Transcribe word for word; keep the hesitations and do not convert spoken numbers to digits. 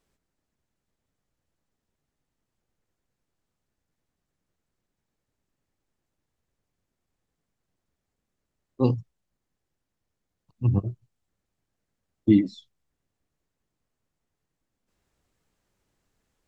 Hum, uhum. Isso.